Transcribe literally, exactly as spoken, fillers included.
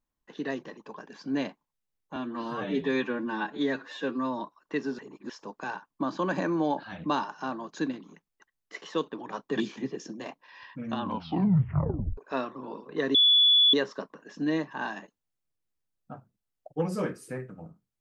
開いたりとかですね、あの、はい、いろいろな役所の手続きですとか、まあ、その辺も、はい、まあ、あの常に付き添ってもらってるんでですね、うん、あのあのやりやすかったですね。はい。あ、心強いですね。